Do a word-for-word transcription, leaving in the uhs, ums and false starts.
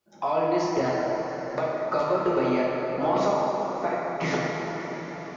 All this there, but covered by a mass of fat tissue.